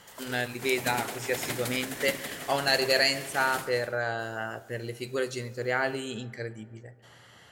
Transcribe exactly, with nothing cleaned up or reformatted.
li veda così assiduamente, ho una riverenza per, per le figure genitoriali incredibile.